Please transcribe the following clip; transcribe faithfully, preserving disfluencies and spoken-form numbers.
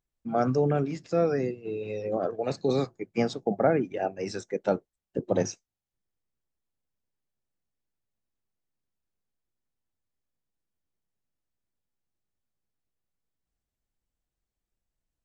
Mando una lista de algunas cosas que pienso comprar y ya me dices qué tal te parece.